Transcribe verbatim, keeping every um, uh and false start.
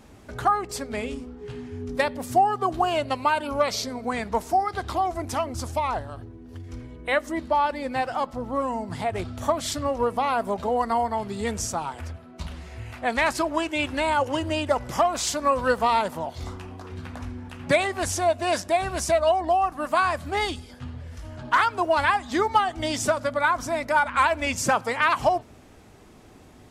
It occurred to me that before the wind, the mighty rushing wind, before the cloven tongues of fire, everybody in that upper room had a personal revival going on on the inside. And that's what we need now. We need a personal revival. David said this. David said, oh, Lord, revive me. I'm the one. I, you might need something, but I'm saying, God, I need something. I hope